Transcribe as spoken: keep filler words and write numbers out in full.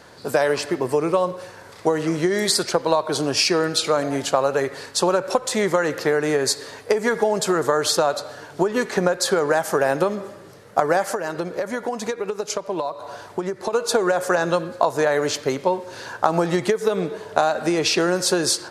that the Irish people voted on, where you use the triple lock as an assurance around neutrality. So what I put to you very clearly is, if you're going to reverse that, will you commit to a referendum? A referendum, if you're going to get rid of the triple lock, will you put it to a referendum of the Irish people? And will you give them uh, the assurances